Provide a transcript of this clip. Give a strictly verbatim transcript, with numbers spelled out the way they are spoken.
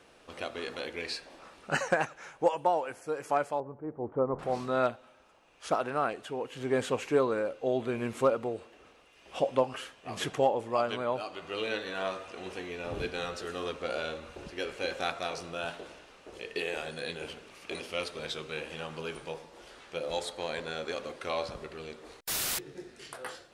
I can't beat a bit of Greece. What about if thirty-five thousand people turn up on uh, Saturday night to watch us against Australia holding inflatable hot dogs in support of Ryan Leal? That'd be brilliant, you know. One thing, you know, leading on to another, but um, to get the thirty-five thousand there, yeah, in, in, a, in the first place would be, you know, unbelievable. But all supporting uh, the hot dog cause, that'd be brilliant.